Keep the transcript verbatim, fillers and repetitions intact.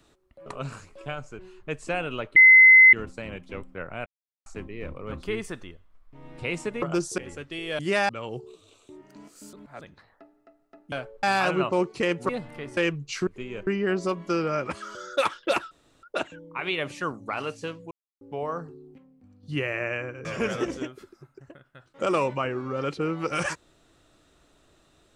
Quesadilla. It sounded like you were saying a joke there. I had a quesadilla. What was it? Quesadilla. Quesadilla? The quesadilla. Yeah. No. Having. Yeah. Ah, we know. both came from yeah. the same tree, tree or something. I mean, I'm sure relative more. Yeah. Relative. Hello, my relative.